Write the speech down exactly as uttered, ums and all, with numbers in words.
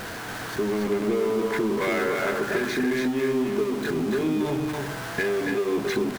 So we're going to go to our application menu, go to new, and go to